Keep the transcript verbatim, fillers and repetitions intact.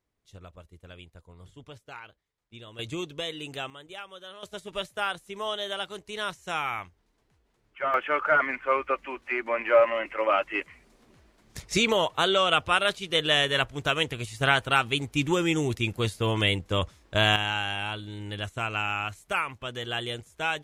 C'è la partita l'ha vinta con uno superstar di nome Jude Bellingham. Andiamo dalla nostra superstar Simone dalla Continassa. Ciao, ciao Cami, un saluto a tutti, buongiorno, bentrovati. Simo, allora parlaci del, dell'appuntamento che ci sarà tra ventidue minuti in questo momento eh, nella sala stampa dell'Allianz Stadium.